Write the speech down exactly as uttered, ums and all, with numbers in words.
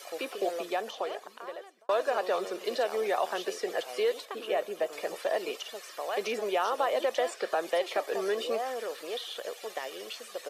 Profi Jan Heuer. In der letzten Folge hat er uns im Interview ja auch ein bisschen erzählt, wie er die Wettkämpfe erlebt. In diesem Jahr war er der Beste beim Weltcup in München.